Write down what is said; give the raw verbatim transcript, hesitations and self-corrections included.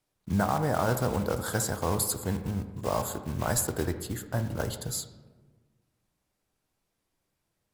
Name, Alter und Adresse herauszufinden war für den Meisterdetektiv ein Leichtes.